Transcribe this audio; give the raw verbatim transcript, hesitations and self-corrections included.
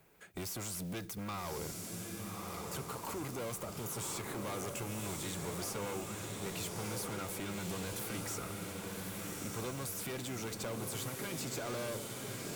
jest już zbyt mały. Tylko kurde, ostatnio coś się chyba zaczął nudzić, bo wysyłał jakieś pomysły na filmy do Netflixa. I podobno stwierdził, że chciałby coś nakręcić, ale